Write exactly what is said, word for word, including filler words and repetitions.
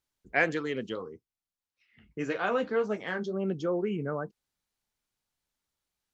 Angelina Jolie. He's like, I like girls like Angelina Jolie, you know, like